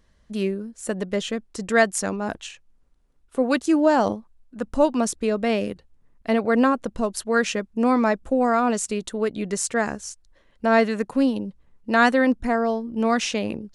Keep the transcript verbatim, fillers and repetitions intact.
"You," said the bishop, "to dread so much. For wit you well, the Pope must be obeyed, and it were not the Pope's worship, nor my poor honesty to wit you distressed, neither the Queen, neither in peril nor shamed.